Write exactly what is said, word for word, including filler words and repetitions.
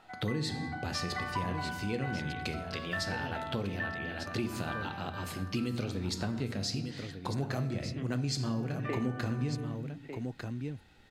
actores base especial que hicieron en el que tenías al actor y a la, a la actriz a, a, a centímetros de distancia casi. ¿Cómo cambia en una misma obra? ¿Cómo cambia? ¿Cómo cambia?